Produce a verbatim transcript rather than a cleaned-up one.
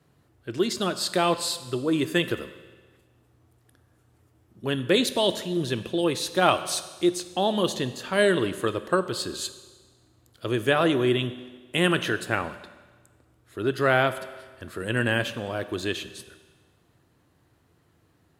At least not scouts the way you think of them. When baseball teams employ scouts, it's almost entirely for the purposes of evaluating amateur talent for the draft and for international acquisitions.